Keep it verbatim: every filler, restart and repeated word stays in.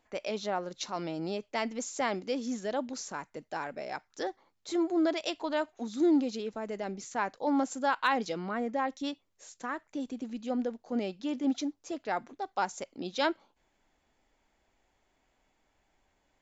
de ejderhaları çalmaya niyetlendi ve Selmy de Hizdar'a bu saatte darbe yaptı. Tüm bunları ek olarak uzun gece ifade eden bir saat olması da ayrıca manidar ki Stark tehdidi videomda bu konuya girdiğim için tekrar burada bahsetmeyeceğim.